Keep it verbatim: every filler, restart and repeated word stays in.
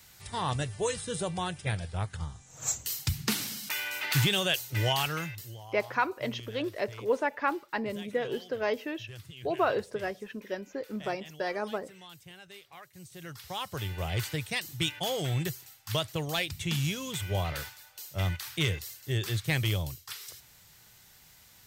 Tom at voices of montana dot com. Did you know that water law Der Kamp entspringt als großer Kamp an der niederösterreichisch-oberösterreichischen Grenze im Weinsberger Wald. They are considered property rights. They can't be owned, but the right to use water um, is, is can be owned.